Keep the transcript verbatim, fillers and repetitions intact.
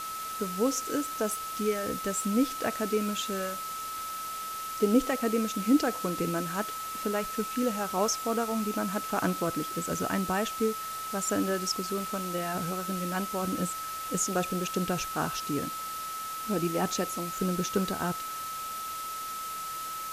bewusst ist, dass dir das nicht-akademische, den nicht-akademischen Hintergrund, den man hat, vielleicht für viele Herausforderungen, die man hat, verantwortlich ist. Also ein Beispiel, was da in der Diskussion von der Hörerin genannt worden ist, ist zum Beispiel ein bestimmter Sprachstil oder die Wertschätzung für eine bestimmte Art